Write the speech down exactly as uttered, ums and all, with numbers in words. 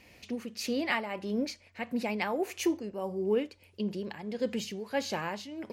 Stufe zehn allerdings hat mich ein Aufzug überholt, in dem andere Besucher saßen